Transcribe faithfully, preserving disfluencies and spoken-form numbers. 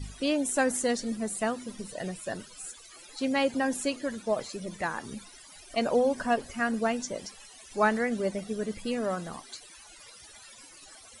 Being so certain herself of his innocence, she made no secret of what she had done, and all Coketown waited, wondering whether he would appear or not.